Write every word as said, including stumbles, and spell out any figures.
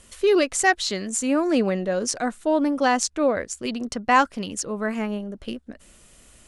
Few exceptions, the only windows are folding glass doors leading to balconies overhanging the pavement.